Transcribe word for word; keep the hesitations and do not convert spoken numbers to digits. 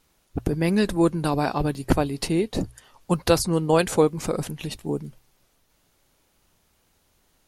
Bemängelt wurden dabei aber die Qualität und dass nur neun Folgen veröffentlicht wurden.